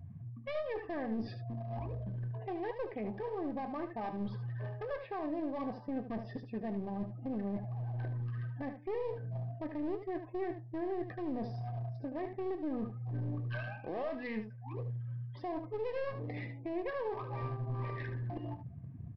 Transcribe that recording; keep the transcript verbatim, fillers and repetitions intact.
And your friends. Hey, that's okay. Don't worry about my problems. I'm not sure I really want to stay with my sisters anymore, anyway. I feel like I need to appear early to kindness. It's the right thing to do. Oh, jeez. So, here we go.